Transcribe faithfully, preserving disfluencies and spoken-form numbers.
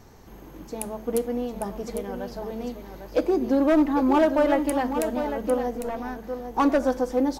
चाहिँ अब कुनै पनि बाँकी छैन होला सबै नै यति दुर्गम ठाउँ मलाई पहिला के लाग्थ्यो भने दोलखा जिल्लामा अन्त जस्तो छैन